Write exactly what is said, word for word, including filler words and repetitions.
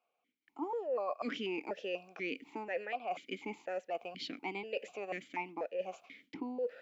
Oh, okay, okay, great. So like mine has, it says Sal's betting shop, and then next to the signboard it has two